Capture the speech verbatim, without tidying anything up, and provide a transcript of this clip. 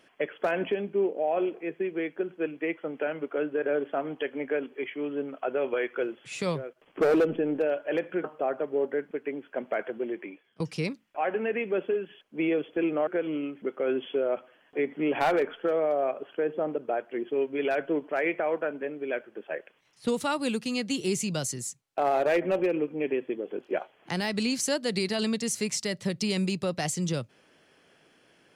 expansion to all A C vehicles will take some time because there are some technical issues in other vehicles. Sure. There are problems in the electric starter motor fittings compatibility. Okay. Ordinary buses, we have still not because uh, it will have extra stress on the battery. So we'll have to try it out and then we'll have to decide. So far, we're looking at the A C buses. Uh, right now, we are looking at A C buses, yeah. And I believe, sir, the data limit is fixed at thirty megabytes per passenger.